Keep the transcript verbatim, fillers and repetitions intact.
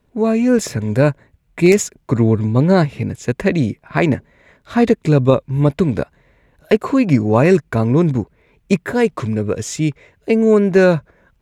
ꯋꯥꯌꯦꯜꯁꯪꯗ ꯀꯦꯁ ꯀꯔꯣꯔ ꯃꯉꯥ ꯍꯦꯟꯅ ꯆꯠꯊꯔꯤ ꯍꯥꯏꯅ ꯍꯥꯏꯔꯛꯂꯕ ꯃꯇꯨꯡꯗ ꯑꯩꯈꯣꯏꯒꯤ ꯋꯥꯌꯦꯜ ꯀꯥꯡꯂꯣꯟꯕꯨ ꯏꯀꯥꯏ ꯈꯨꯝꯅꯕ ꯑꯁꯤ ꯑꯩꯉꯣꯟꯗ